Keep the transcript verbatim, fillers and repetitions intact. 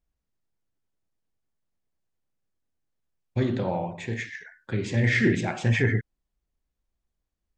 可以的哦，确实是可以先试一下，先试试。